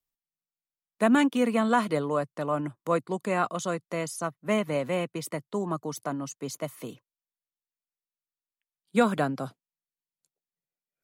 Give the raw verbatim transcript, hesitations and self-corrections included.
Tämän kirjan lähdeluettelon voit lukea osoitteessa double-u double-u double-u piste tuumakustannus piste fi. Johdanto.